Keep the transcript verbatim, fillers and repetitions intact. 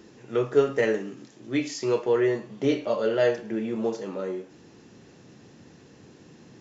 local talent which Singaporean dead or alive do you most admire